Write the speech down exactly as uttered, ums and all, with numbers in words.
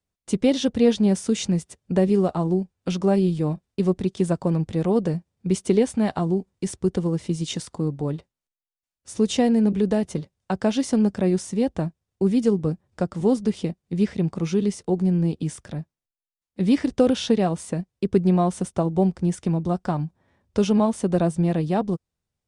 Теперь же прежняя сущность давила Аллу, жгла ее, и вопреки законам природы, бестелесная Аллу испытывала физическую боль. Случайный наблюдатель, окажись он на краю света, увидел бы, как в воздухе вихрем кружились огненные искры. Вихрь то расширялся и поднимался столбом к низким облакам, то сжимался до размера яблок,